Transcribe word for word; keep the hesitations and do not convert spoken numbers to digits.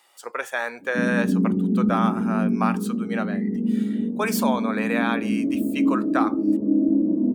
nostro presente, soprattutto da uh, marzo duemilaventi. Quali sono le reali difficoltà?